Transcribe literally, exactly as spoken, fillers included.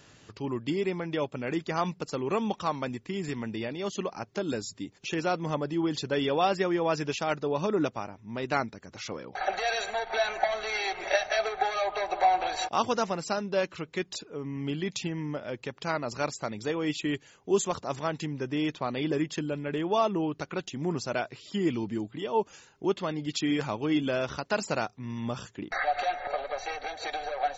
ټولو ډېرې منډې او په نړۍ کې هم په څلورم مقام باندې تیزې منډې یعنې یو سلو اتلس دي. شهزاد محمدي ویل چې دی یوازې او یوازې د شاټ د وهلو لپاره میدان ته کته شوی و. اخو د افغانستان د کرکټ ملي ټیم کپټان اصغر ستانکزی وایي چې اوس وخت افغان ټیم د دې توانایي لري چې له نړیوالو تکړه ټیمونو سره ښې لوبې وکړي او وتوانېږي چې هغوی له خطر سره مخ کړي.